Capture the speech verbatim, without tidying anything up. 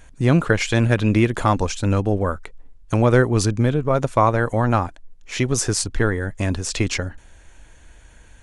The young Christian had indeed accomplished a noble work, and whether it was admitted by the father or not, she was his superior and his teacher.